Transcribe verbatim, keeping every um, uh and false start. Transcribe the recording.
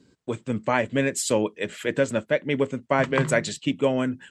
within five minutes. So if it doesn't affect me within five minutes, I just keep going.